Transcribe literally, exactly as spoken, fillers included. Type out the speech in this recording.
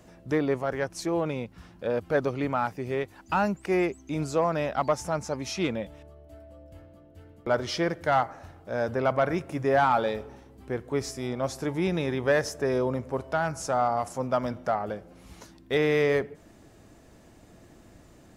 delle variazioni eh, pedoclimatiche anche in zone abbastanza vicine. La ricerca eh, della barrica ideale per questi nostri vini riveste un'importanza fondamentale. E